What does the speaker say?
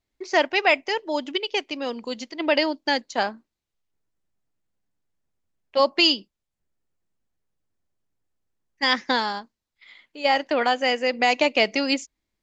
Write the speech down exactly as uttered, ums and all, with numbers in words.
Sir पे बैठते हैं और बोझ भी नहीं कहती मैं उनको, जितने बड़े हो उतना अच्छा। टोपी। हाँ हाँ। यार थोड़ा सा ऐसे, मैं क्या कहती हूँ इस